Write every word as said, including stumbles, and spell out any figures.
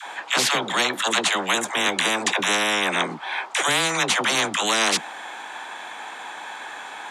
Just so grateful that you're with me again today, and I'm praying that you're being blessed.